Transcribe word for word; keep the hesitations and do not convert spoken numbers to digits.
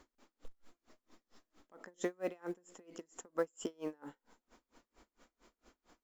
покажи варианты строительства бассейна